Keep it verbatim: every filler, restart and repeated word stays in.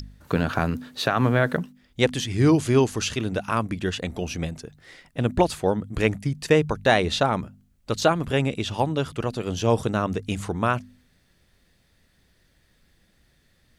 kunnen gaan samenwerken. Je hebt dus heel veel verschillende aanbieders en consumenten. En een platform brengt die twee partijen samen. Dat samenbrengen is handig doordat er een zogenaamde informatie